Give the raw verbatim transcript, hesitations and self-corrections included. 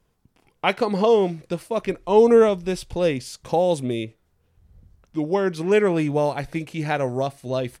I come home, the fucking owner of this place calls me. The words literally, well, I think he had a rough life